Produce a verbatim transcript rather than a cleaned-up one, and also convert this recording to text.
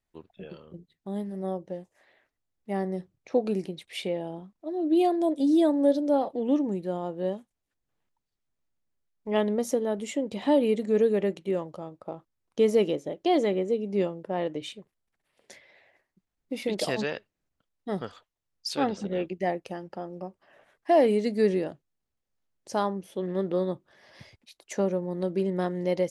olurdu Çok ya. ilginç. Aynen abi. Yani çok ilginç bir şey ya. Ama bir yandan iyi yanları da olur muydu abi? Yani mesela düşün ki her yeri göre göre gidiyorsun kanka. Geze geze. Geze geze gidiyorsun kardeşim. Bir Düşün ki An- kere Heh, hıh, Ankara'ya söylesene. giderken kanka. Her yeri görüyorsun. Samsun'u, donu. İşte Çorum'unu bilmem neresi.